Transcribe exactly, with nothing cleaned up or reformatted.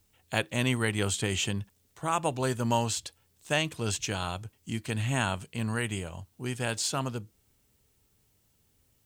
at any radio station, probably the most thankless job you can have in radio. We've had some of the